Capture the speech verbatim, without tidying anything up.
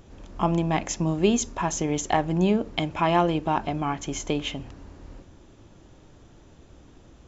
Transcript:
Omnimax Movies Pasir Ris Avenue and Paya Lebar M R T Station